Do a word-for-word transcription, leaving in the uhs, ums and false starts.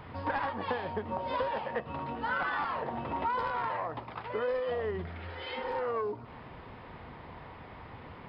seven, six, five, four, three, two,